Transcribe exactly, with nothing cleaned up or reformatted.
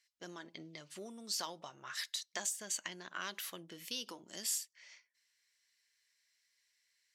wenn man in der Wohnung sauber macht, dass das eine Art von Bewegung ist,